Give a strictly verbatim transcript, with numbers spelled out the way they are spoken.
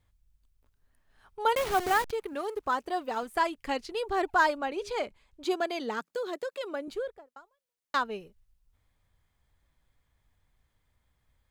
મને હમણાં જ એક નોંધપાત્ર વ્યાવસાયિક ખર્ચની ભરપાઈ મળી છે, જે મને લાગતું હતું કે મંજૂર કરવામાં નહીં આવે.